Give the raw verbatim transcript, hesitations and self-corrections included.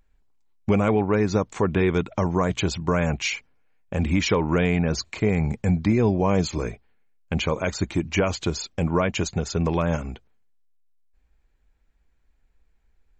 when I will raise up for David a righteous branch, and he shall reign as king and deal wisely, and shall execute justice and righteousness in the land.